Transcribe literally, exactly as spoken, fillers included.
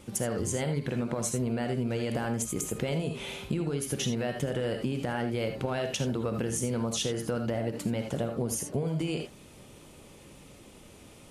U celoj zemlji prema poslednjim merenjima jedanaest je stepeni, jugoistočni vetar i dalje pojačan, duva brzinom od šest do devet metara u sekundi.